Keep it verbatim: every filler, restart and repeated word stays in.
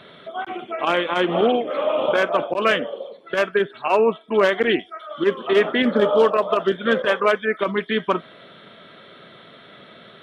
I, I move that the following, that this House to agree with eighteenth report of the Business Advisory Committee